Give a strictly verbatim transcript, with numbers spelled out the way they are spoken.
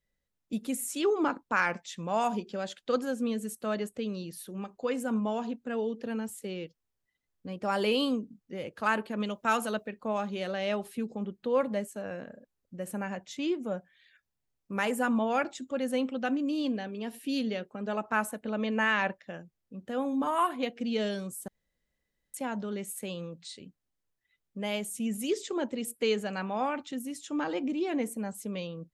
E que se uma parte morre, que eu acho que todas as minhas histórias têm isso, uma coisa morre para outra nascer. Né? Então, além, é claro que a menopausa, ela percorre, ela é o fio condutor dessa, dessa narrativa, mas a morte, por exemplo, da menina, minha filha, quando ela passa pela menarca. Então, morre a criança, se a adolescente. Né? Se existe uma tristeza na morte, existe uma alegria nesse nascimento.